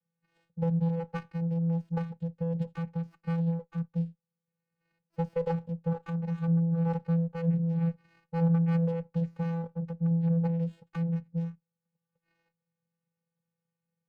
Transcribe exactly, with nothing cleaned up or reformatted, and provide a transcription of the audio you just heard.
Menyalakan misbah itu di atas kayu api. Sesudah itu Abraham mengeluarkan tangannya dan mengambil pisau untuk menyembelih anaknya.